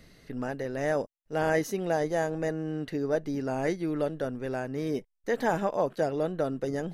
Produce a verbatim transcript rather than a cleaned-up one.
ขึ้นมาได้แล้วหลายสิ่งหลายอย่างแม่นถือว่าดีหลายอยู่ลอนดอนเวลานี้แต่ถ้าเฮาออกจากลอนดอนไปยัง